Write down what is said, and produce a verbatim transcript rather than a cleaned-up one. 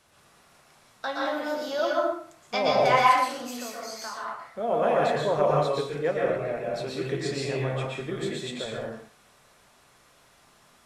Under heel, and then that's when you sort of stop. Oh, nice. We'll help us put together like that so you can see how much you produce each turn.